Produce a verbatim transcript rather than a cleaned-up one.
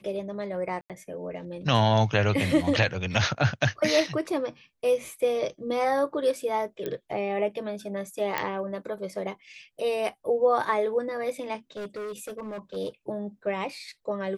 queriendo malograrla seguramente. No, claro que no, claro que no. Oye, escúchame, este, me ha dado curiosidad que eh, ahora que mencionaste a una profesora, eh, ¿hubo alguna vez en la que tuviste como que un crash con algún